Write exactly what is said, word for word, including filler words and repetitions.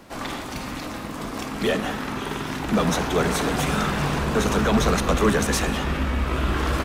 Bien. Vamos a actuar en silencio. Nos acercamos a las patrullas de S E L.